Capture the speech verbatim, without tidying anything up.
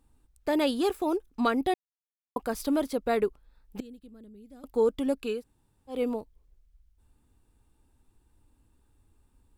తన year phone మంటంటోందని ఓ customer చెప్పాడు. దీనికి మన మీద కోర్టులో కేసు వేస్తారేమో.